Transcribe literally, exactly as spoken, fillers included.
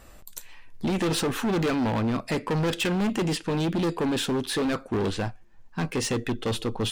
L'idrosolfuro di ammonio è commercialmente disponibile come soluzione acquosa, anche se è piuttosto costoso.